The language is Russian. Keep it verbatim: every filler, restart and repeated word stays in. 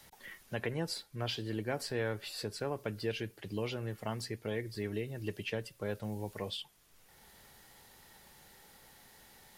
Наконец, наша делегация всецело поддерживает предложенный Францией проект заявления для печати по этому вопросу.